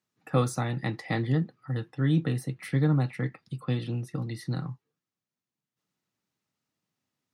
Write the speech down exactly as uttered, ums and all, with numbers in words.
cosine, and tangent are the three basic trigonometric equations you'll need to know.